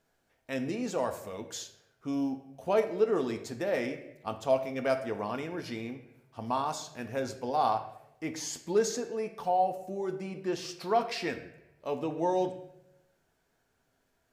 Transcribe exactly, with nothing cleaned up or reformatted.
And these are folks who quite literally today, I'm talking about the Iranian regime, Hamas and Hezbollah, explicitly call for the destruction of the world